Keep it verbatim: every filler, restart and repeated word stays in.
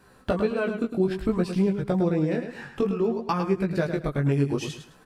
तमिलनाडु के कोस्ट पे मछलियां खत्म हो रही हैं तो लोग आगे तक जाके पकड़ने की कोशिश